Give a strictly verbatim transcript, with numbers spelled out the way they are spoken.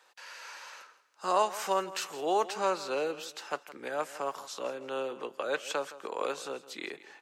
Auch von Trotha selbst hat mehrfach seine Bereitschaft geäußert, die